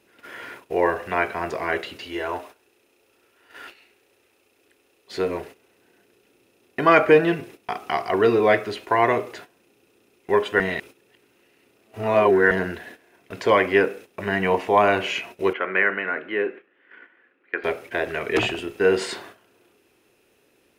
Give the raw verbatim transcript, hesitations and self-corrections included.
or Nikon's I T T L. So, in my opinion, I, I really like this product. Works very well. And until I get a manual flash, which I may or may not get, because I've had no issues with this.